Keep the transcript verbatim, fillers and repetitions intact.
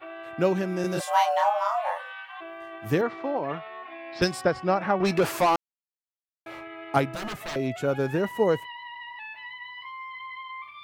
know him in this way no longer. Therefore, since that's not how we define, identify each other, therefore, if